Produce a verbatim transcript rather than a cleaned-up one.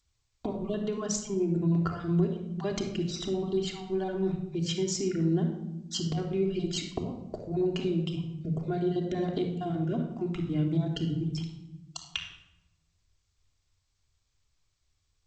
Obulwadde bwa ssennyiga omukambwe bwatikka ekitongole ky'obulamu eky'ensi yonna ki W H O ku bunkenke okumalira ddala ebbanga kumpi lya myaka ebiri.